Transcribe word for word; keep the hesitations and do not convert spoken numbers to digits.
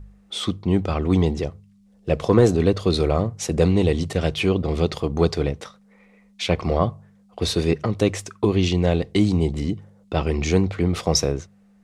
soutenu par Louis Média. La promesse de Lettres Zola, c'est d'amener la littérature dans votre boîte aux lettres. Chaque mois, recevez un texte original et inédit par une jeune plume française.